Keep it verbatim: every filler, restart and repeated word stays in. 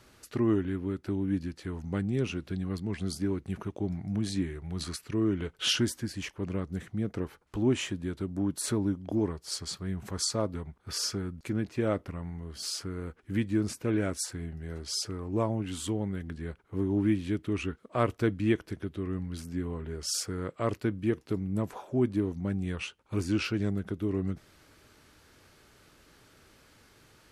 Строили вы это увидите в Манеже, это невозможно сделать ни в каком музее. Мы застроили шесть тысяч квадратных метров площади, это будет целый город со своим фасадом, с кинотеатром, с видеоинсталляциями, с лаунж-зоной, где вы увидите тоже арт-объекты, которые мы сделали, с арт-объектом на входе в Манеж, разрешение на которое мы